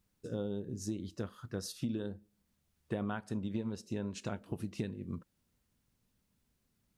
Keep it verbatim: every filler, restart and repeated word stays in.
äh, sehe ich doch, dass viele der Märkte, in die wir investieren, stark profitieren eben.